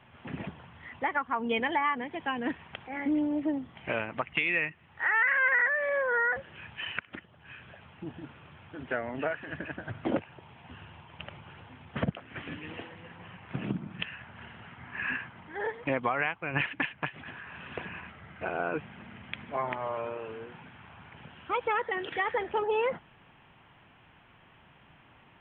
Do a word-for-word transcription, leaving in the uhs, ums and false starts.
Lá cầu phòng về nó la nữa cho coi nữa. Ờ, bắt chí đi. Xin chào ông bác. Nghe bỏ rác ra nè. Uh, uh... Hi, Jonathan. Jonathan, come here.